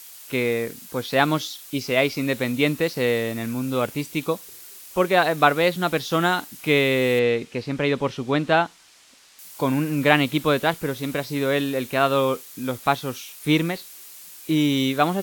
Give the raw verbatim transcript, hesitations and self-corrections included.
que pues seamos y seáis independientes en el mundo artístico, porque Barbé es una persona que, que siempre ha ido por su cuenta, con un gran equipo detrás, pero siempre ha sido él el que ha dado los pasos firmes. Y vamos a